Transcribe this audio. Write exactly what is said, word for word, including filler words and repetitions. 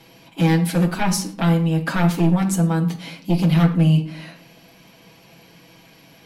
And for the cost of buying me a coffee once a month, you can help me